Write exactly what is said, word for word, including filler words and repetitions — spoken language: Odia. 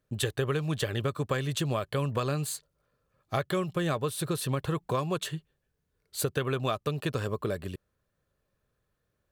ଯେତେବେଳେ ମୁଁ ଜାଣିବାକୁ ପାଇଲି ଯେ ମୋ ଆକାଉଣ୍ଟ ବାଲାନ୍ସ ଆକାଉଣ୍ଟ ପାଇଁ ଆବଶ୍ୟକ ସୀମାଠାରୁ କମ୍ ଅଛି, ସେତେବେଳେ ମୁଁ ଆତଙ୍କିତ ହେବାକୁ ଲାଗିଲି।